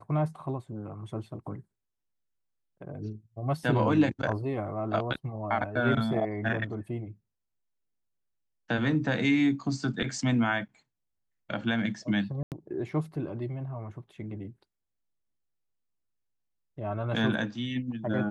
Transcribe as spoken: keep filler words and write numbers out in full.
تكون عايز تخلص المسلسل كله. الممثل طب اقول لك بقى. الفظيع بقى اللي هو اسمه آه، جيمس آه، جاندولفيني. طب انت ايه قصة اكس مين معاك؟ افلام اكس اكس مين. مين شفت القديم منها وما شفتش الجديد. يعني انا شفت القديم. حاجات